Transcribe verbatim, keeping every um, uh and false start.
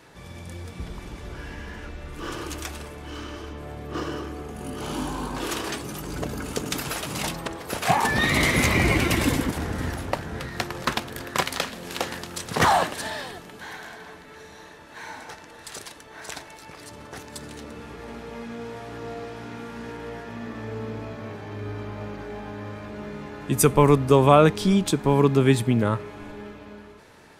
I co, powrót do walki, czy powrót do Wiedźmina?